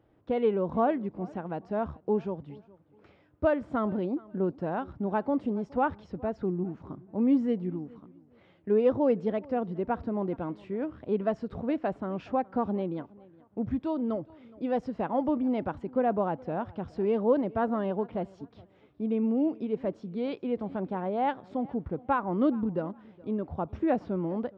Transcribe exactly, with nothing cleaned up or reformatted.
Quel est le rôle du conservateur aujourd'hui ? Paul Saint-Brie, l'auteur, nous raconte une histoire qui se passe au Louvre, au musée du Louvre. Le héros est directeur du département des peintures et il va se trouver face à un choix cornélien. Ou plutôt non, il va se faire embobiner par ses collaborateurs car ce héros n'est pas un héros classique. Il est mou, il est fatigué, il est en fin de carrière, son couple part en eau de boudin, il ne croit plus à ce monde